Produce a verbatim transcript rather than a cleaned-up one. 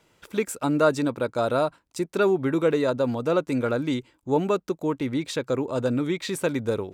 Flix ಅಂದಾಜಿನ ಪ್ರಕಾರ, ಚಿತ್ರವು ಬಿಡುಗಡೆಯಾದ ಮೊದಲ ತಿಂಗಳಲ್ಲಿ ಒಂಬತ್ತು ಕೋಟಿ ವೀಕ್ಷಕರು ಅದನ್ನು ವೀಕ್ಷಿಸಲಿದ್ದರು.